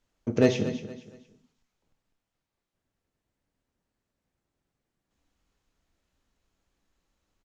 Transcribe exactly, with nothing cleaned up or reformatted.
El precio.